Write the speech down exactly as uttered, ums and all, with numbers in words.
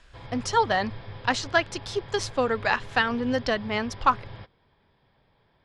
Until then, I should like to keep this photograph found in the dead man's pocket.